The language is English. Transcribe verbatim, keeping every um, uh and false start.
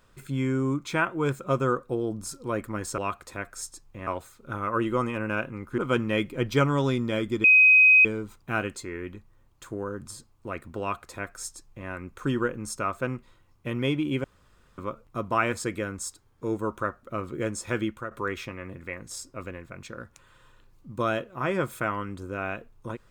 If you chat with other olds like myself, block text, and elf, uh, or you go on the internet and create a, neg- a generally negative attitude towards like block text and pre-written stuff, and and maybe even a, a bias against over prep of against heavy preparation in advance of an adventure. But I have found that like